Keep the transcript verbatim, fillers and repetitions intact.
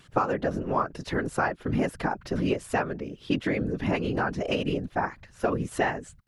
Father doesn't want to turn aside from his cup till he is seventy. He dreams of hanging on to eighty, in fact, so he says.